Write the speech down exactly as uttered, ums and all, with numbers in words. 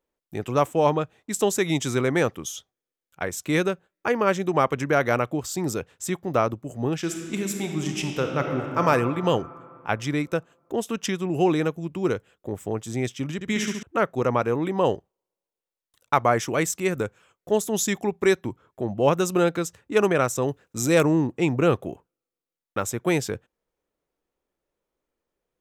Dentro da forma, estão os seguintes elementos. À esquerda, a imagem do mapa de B H na cor cinza, circundado por manchas e respingos de tinta na cor amarelo-limão. À direita, consta o título Rolê na Cultura, com fontes em estilo de picho, na cor amarelo-limão. Abaixo, à esquerda, consta um círculo preto, com bordas brancas e a numeração zero um em branco. Na sequência,